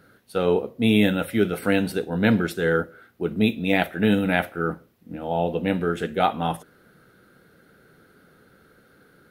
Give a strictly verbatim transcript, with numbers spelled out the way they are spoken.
So me and a few of the friends that were members there would meet in the afternoon after, you know, all the members had gotten off